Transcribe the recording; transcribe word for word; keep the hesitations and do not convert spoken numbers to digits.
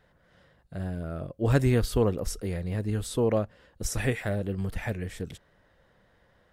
آه وهذه هي الصورة الأص... يعني هذه هي الصورة الصحيحة للمتحرش.